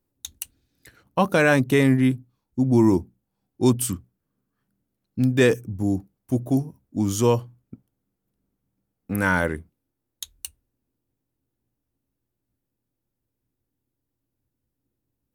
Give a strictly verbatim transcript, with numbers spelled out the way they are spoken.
Ọkara nke nri ugboro otu nde bụ puku ụzọ narị.